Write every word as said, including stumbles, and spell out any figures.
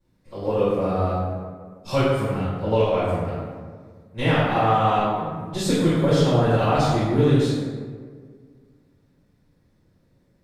a lot of uh, hope from that. A lot of hope from that. Now, uh, just a quick question I wanted to ask you. Really, just